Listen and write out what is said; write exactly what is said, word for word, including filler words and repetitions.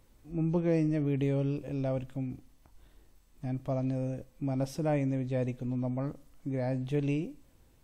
മുമ്പ് കഴിഞ്ഞ വീഡിയോയിൽ എല്ലാവർക്കും ഞാൻ പറഞ്ഞത് മനസ്സിലായി എന്ന് വിചാരിക്കുന്നു. നമ്മൾ ഗ്രാജ്വലി